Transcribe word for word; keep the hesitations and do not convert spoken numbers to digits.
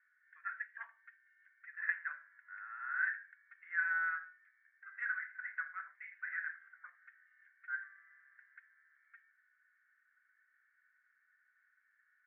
chúng ta sẽ chọn những cái hành động. Đấy. Thì uh, đầu tiên là mình có thể đọc qua thông tin về em này một chút được không? Đây.